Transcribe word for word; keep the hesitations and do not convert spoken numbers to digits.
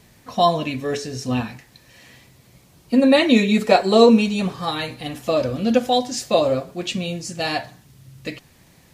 quality versus lag. In the menu, you've got low, medium, high, and photo. And the default is photo, which means that the